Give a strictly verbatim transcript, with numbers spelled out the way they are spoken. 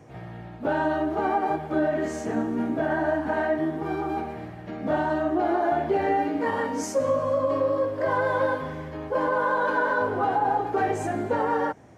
Bawa persembahanmu, bawa dengan suka, bawa persembahan.